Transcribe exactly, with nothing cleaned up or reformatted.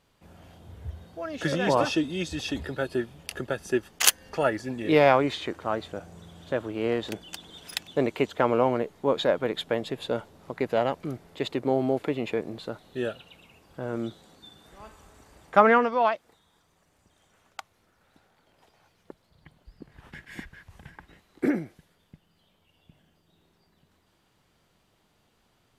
Because you used to shoot, you used to shoot competitive, competitive clays, didn't you? Yeah, I used to shoot clays for several years, and then the kids come along and it works out a bit expensive, so I give that up and just did more and more pigeon shooting. So yeah. Um, coming on the right.